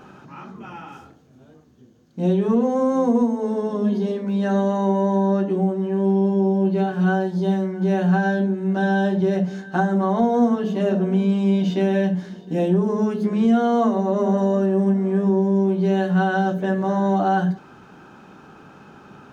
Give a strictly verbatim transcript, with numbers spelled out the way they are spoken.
روز میاد اون روز حزن همه هم عاشق میشه. یه روز میاد اون روز حرف ما